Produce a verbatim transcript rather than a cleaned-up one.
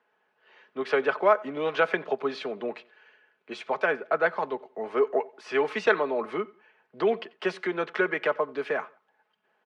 Donc ça veut dire quoi? Ils nous ont déjà fait une proposition. Donc les supporters disent, ah d'accord, donc on veut, on, c'est officiel maintenant, on le veut. Donc qu'est-ce que notre club est capable de faire?